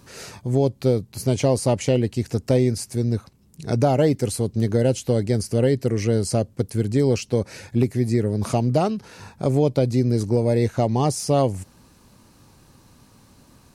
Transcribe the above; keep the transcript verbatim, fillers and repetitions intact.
Вот сначала сообщали о каких-то таинственных... Да, Reuters, вот мне говорят, что агентство Reuters уже подтвердило, что ликвидирован Хамдан, вот один из главарей Хамаса.